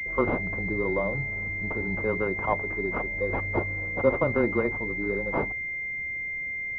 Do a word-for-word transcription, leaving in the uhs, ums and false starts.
a person can do it alone and can entail very complicated sick patients. So that's why I'm very grateful to be at Imaging.